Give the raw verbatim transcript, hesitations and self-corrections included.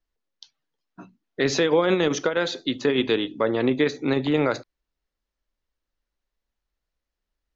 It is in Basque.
Ez zegoen euskaraz hitz egiterik, baina nik ez nekien gaztelaniaz.